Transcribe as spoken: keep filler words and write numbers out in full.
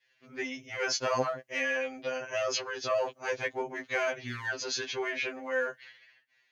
the U S dollar, and uh, as a result, I think what we've got here is a situation where